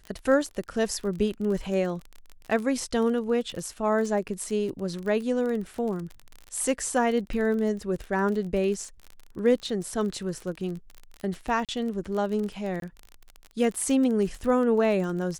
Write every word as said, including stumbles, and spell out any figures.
At first the cliffs were beaten with hail, every stone of which, as far as I could see, was regular in form, six-sided pyramids with rounded base, rich and sumptuous looking, and fashioned with loving care, yet seemingly thrown away on those